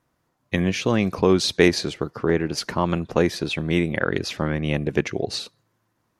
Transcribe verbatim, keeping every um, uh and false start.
Initially enclosed spaces were created as common places or meeting areas for many individuals.